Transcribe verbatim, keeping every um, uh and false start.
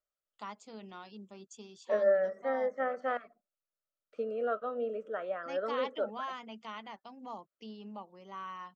การ์ดเชิญเนาะ เอ invitation อ แล้วใก็ ช่ ๆ ๆ ทีนี้เราต้องมีลิสต์หลายอย่าง ในกเราต้องารรี์ด หนูวบจดไ่วา ้ ในการ์ดอะต้องบอกธีม บอกเวลา